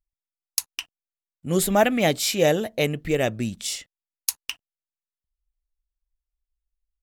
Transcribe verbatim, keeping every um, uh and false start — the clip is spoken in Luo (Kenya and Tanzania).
Nus mar mia achiel en piero abich.